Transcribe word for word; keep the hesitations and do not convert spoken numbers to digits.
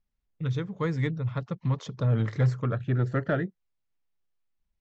انا شايفه كويس جدا، حتى في الماتش بتاع الكلاسيكو الاخير ده اتفرجت عليه.